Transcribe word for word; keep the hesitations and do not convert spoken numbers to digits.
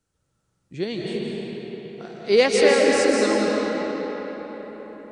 Gente, essa é a decisão.